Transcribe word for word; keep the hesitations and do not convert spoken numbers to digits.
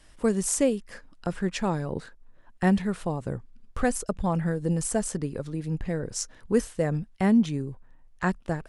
For the sake of her child and her father, press upon her the necessity of leaving Paris with them and you at that